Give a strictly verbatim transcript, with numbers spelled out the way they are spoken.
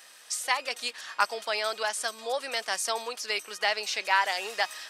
segue aqui acompanhando essa movimentação. Muitos veículos devem chegar ainda